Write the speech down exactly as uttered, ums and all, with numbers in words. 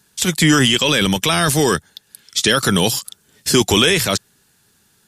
structuur hier al helemaal klaar voor. Sterker nog, veel collega's